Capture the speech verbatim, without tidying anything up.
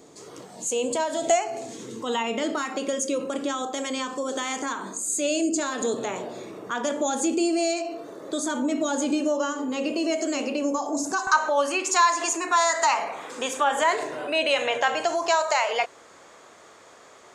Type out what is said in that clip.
Same charge होता है। Colloidal particles के ऊपर क्या होता है, मैंने आपको बताया था, सेम चार्ज होता है। अगर पॉजिटिव है तो सब में पॉजिटिव होगा, नेगेटिव है तो नेगेटिव होगा। उसका अपोजिट चार्ज किस में पाया जाता है, डिस्पर्जन मीडियम में, तभी तो वो क्या होता है,